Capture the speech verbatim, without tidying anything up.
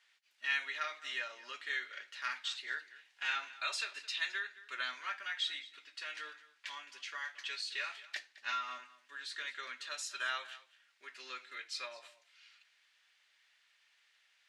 And we have the uh, lookout attached here. Um, I also have the tender, but I'm not going to actually put the tender on the track just yet. Um, we're just going to go and test it out with the lookout itself.